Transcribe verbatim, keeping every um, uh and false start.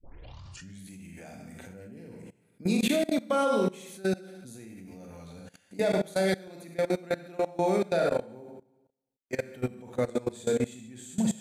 через деревянной королевы. «Ничего не получится», — заявила Роза. «Я бы посоветовала тебе выбрать другую дорогу». Это показалось Алисе бессмысленным.